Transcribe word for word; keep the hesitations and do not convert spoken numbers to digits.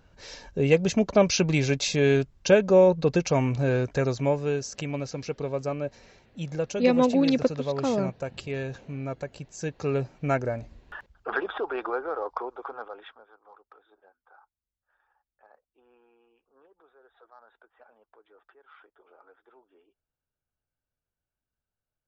Jakbyś mógł nam przybliżyć, czego dotyczą te rozmowy, z kim one są przeprowadzane i dlaczego ja właściwie zdecydowałeś się na, takie, na taki cykl nagrań? W lipcu ubiegłego roku dokonywaliśmy wyboru prezydenta i nie był zarysowany specjalnie podział w pierwszej turze, ale w drugiej